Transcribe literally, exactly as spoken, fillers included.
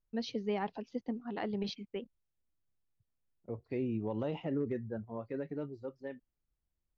ماشيه ازاي، عارفه السيستم على الاقل ماشي ازاي. اوكي والله حلو جدا. هو كده كده بالظبط زي